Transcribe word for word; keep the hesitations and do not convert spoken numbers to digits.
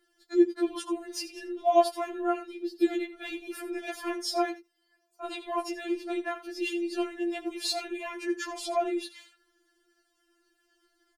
So those were seen the last time around. He was doing it mainly from the left-hand side. I think Martinelli's made that position his own, and then we've suddenly Andrew Trossard, who's